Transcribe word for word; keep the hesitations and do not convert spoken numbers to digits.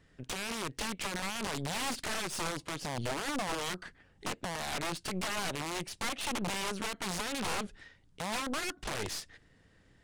Daddy, a teacher, mom, a used car salesperson, your work, it matters to God, and He expects you to be His representative in your workplace.